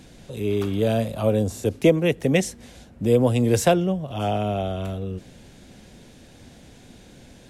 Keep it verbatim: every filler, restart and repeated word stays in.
Eh, ya ahora en septiembre, este mes, debemos ingresarlo al